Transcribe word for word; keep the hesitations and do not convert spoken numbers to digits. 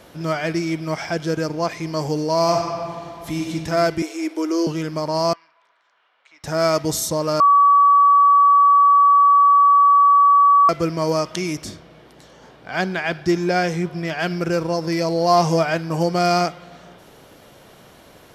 بن علي بن حجر رحمه الله في كتابه بلوغ المرام كتاب الصلاة كتاب المواقيت عن عبد الله بن عمرو رضي الله عنهما